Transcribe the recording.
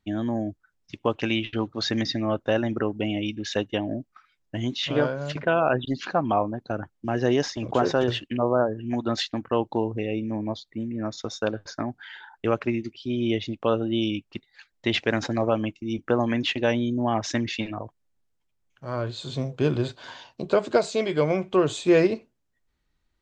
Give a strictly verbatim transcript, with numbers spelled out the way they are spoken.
ganhando, tipo aquele jogo que você mencionou até, lembrou bem aí do sete a um. A gente chega, É, fica, a gente fica mal, né, cara? Mas aí, assim, com com essas certeza. novas mudanças que estão para ocorrer aí no nosso time, nossa seleção, eu acredito que a gente pode ter esperança novamente de pelo menos chegar em uma semifinal. Ah, isso sim, beleza. Então fica assim, amigão. Vamos torcer aí.